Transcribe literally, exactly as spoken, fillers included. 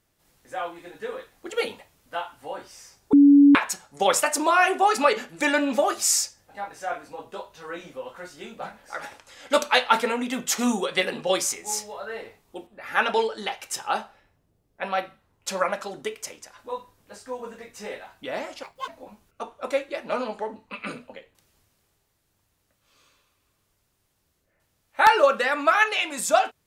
Is that how you're going to do it? What do you mean? That voice. That voice? That's my voice, my villain voice. I can't decide if it's more Doctor Evil or Chris Eubanks. Look, I, I can only do two villain voices. Well, what are they? Well, Hannibal Lecter and my tyrannical dictator. Well, let's go with the dictator. Yeah, sure. Go on. Oh, okay, yeah, no, no, no problem. Okay. Hello there, my name is Zoltan.